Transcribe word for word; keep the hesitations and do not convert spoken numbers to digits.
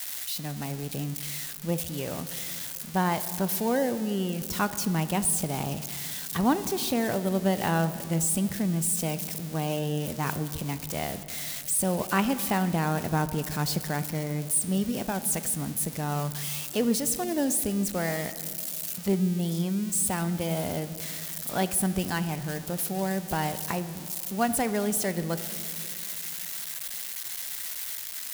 of my reading with you. But before we talk to my guest today, I wanted to share a little bit of the synchronistic way that we connected. So I had found out about the Akashic Records maybe about six months ago. It was just one of those things where the name sounded like something I had heard before, but I once I really started looking